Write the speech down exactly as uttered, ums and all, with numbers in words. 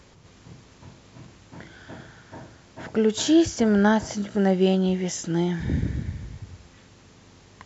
включи семнадцать мгновений весны